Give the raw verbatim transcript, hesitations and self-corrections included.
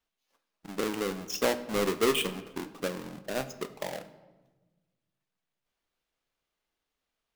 They learn self-motivation through playing basketball.